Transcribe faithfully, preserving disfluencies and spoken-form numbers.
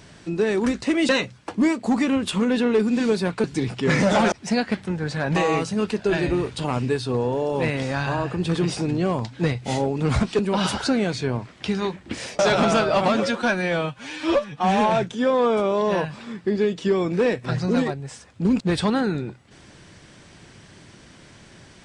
근데 우리 태민 씨, 네. 왜 고개를 절레절레 흔들면서 약간 드릴게요. 아, 생각했던 대로 잘 안 돼. 아, 생각했던 네. 대로 잘 안 돼서. 네. 아, 아 그럼 제 점수는요. 네. 어, 오늘 합격 좀 아, 속상해하세요. 계속 진짜 감사합니다. 아, 만족하네요. 아, 귀여워요. 네. 굉장히 귀여운데. 방송사고 안 냈어요. 문... 네, 저는.